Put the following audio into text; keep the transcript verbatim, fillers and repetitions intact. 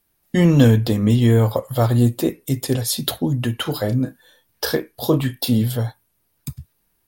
Une des meilleures variétés était la citrouille de Touraine, très productive.